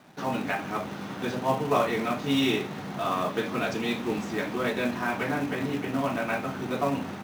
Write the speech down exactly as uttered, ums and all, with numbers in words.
เข้าเหมือนกันครับโดยเฉพาะพวกเราเองเนาะที่เป็นคนอาจจะมีกลุ่มเสี่ยงด้วยเดินทางไปนั่นไปนี่ไปโน่นดังนั้นก็คือก็ต้อง